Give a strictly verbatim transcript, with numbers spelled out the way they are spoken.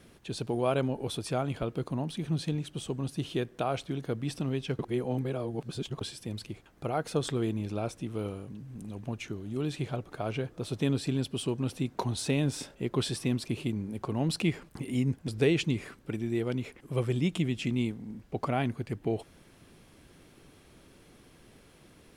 Če se pogovarjamo o socialnih ali pa ekonomskih nosilnih sposobnostih, je ta številka bistveno večja, kot je omera v ekosistemskih. Praksa v Sloveniji, zlasti v na območju Julijskih Alp, kaže, da so te nosilne sposobnosti konsens ekosistemskih in ekonomskih in zdajšnjih predvidevanjih v veliki večini pokrajin, kot je Poh.